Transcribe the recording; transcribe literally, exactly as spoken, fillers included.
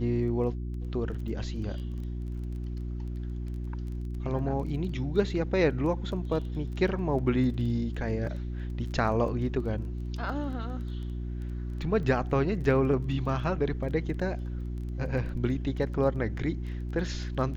di World Tour di Asia. Kalau mau ini juga sih apa ya, dulu aku sempat mikir mau beli di kayak di Calo gitu kan. Uh-huh. Cuma jatuhnya jauh lebih mahal daripada kita uh, beli tiket ke luar negeri terus nonton